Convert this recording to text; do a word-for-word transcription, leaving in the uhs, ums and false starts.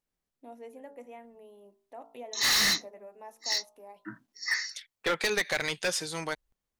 No sé, siento que sean mi top y a lo mejor como que de los más caros que hay. Creo que el de carnitas es un buen